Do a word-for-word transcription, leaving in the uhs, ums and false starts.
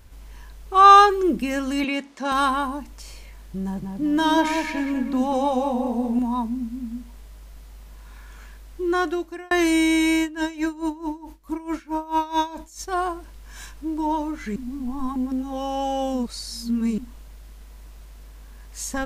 Ангелы летать над нашим домом, над Украиною кружатся Божьим носом.